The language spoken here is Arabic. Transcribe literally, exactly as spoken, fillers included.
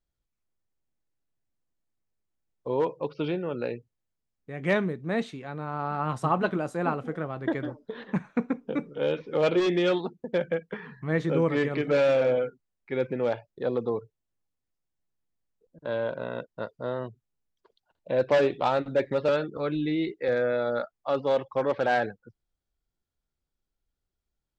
اوه، اكسجين ولا ايه؟ يا جامد ماشي، انا هصعب لك الاسئله على فكره بعد كده. ماشي، وريني يلا. ماشي دورك اوكي يلا. كده. كده اتنين واحد، يلا دور. آه آه آه آه. آه طيب، عندك مثلا قول لي آه أصغر قارة في العالم.